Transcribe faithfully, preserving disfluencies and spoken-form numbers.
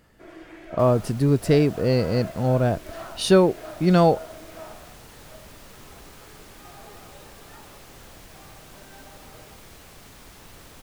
uh, to do a tape and, and all that. So, you know,